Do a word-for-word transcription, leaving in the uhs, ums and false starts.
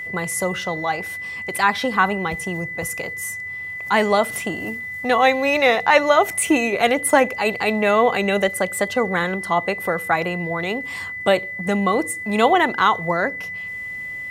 my social life. It's actually having my tea with biscuits. I love tea. No, I mean it. I love tea. And it's like, I, I know, I know that's like such a random topic for a Friday morning, but the most, you know, when I'm at work